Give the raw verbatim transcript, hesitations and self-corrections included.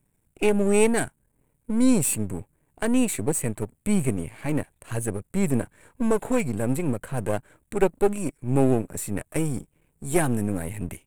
ꯑꯦꯝꯋꯦꯅ ꯃꯤꯁꯤꯡꯕꯨ ꯑꯅꯤꯁꯨꯕ ꯁꯦꯟꯊꯣꯛ ꯄꯤꯒꯅꯤ ꯍꯥꯏꯅ ꯊꯥꯖꯕ ꯄꯤꯗꯨꯅ ꯃꯈꯣꯏꯒꯤ ꯂꯝꯖꯤꯡ ꯃꯈꯥꯗ ꯄꯨꯔꯛꯄꯒꯤ ꯃꯑꯣꯡ ꯑꯁꯤꯅ ꯑꯩ ꯌꯥꯝꯅ ꯅꯨꯡꯉꯥꯏꯍꯟꯗꯦ꯫